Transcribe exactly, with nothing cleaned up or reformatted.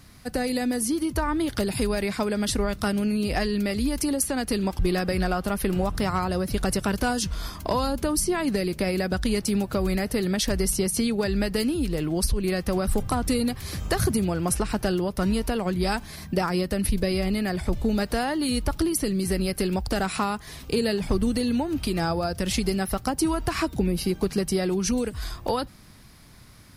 إلى مزيد تعميق الحوار حول مشروع قانون المالية للسنة المقبلة بين الأطراف الموقعة على وثيقة قرطاج، وتوسيع ذلك إلى بقية مكونات المشهد السياسي والمدني للوصول إلى توافقات تخدم المصلحة الوطنية العليا، داعية في بيان الحكومة لتقليص الميزانية المقترحة إلى الحدود الممكنة وترشيد النفقات والتحكم في كتلة الأجور.